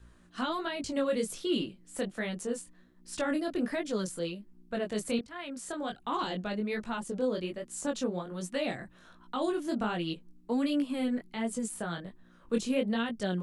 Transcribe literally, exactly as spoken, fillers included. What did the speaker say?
"How am I to know it is he?" said Francis, starting up incredulously, but at the same time somewhat awed by the mere possibility that such a one was there, out of the body, owning him as his son, which he had not done